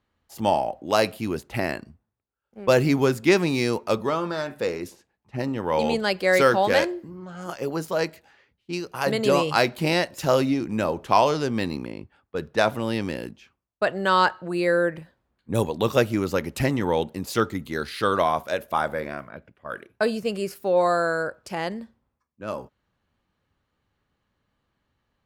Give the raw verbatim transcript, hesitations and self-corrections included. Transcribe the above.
small, like he was ten. Mm. But he was giving you a grown man face, ten-year-old. You mean like Gary circuit. Coleman? No, it was like he. I Mini don't. Me. I can't tell you. No, taller than Mini Me, but definitely a midge. But not weird. No, but looked like he was like a ten-year-old in circuit gear, shirt off at five a.m. at the party. Oh, you think he's four ten? No.